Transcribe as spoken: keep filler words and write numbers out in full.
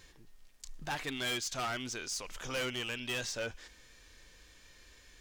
back in those times it was sort of colonial India, so